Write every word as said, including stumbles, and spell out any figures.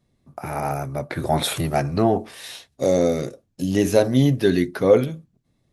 Ah, ma plus grande fille maintenant. Euh, les amis de l'école,